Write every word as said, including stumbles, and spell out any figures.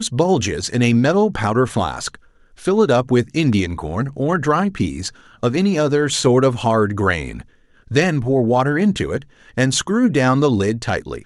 bulges in a metal powder flask. Fill it up with Indian corn or dry peas of any other sort of hard grain. Then pour water into it and screw down the lid tightly.